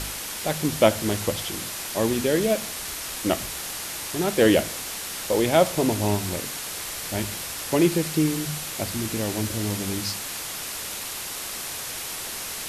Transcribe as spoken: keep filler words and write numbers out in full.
That comes back to my question. Are we there yet? No, we're not there yet. But we have come a long way, right? twenty fifteen, that's when we did our one point oh release.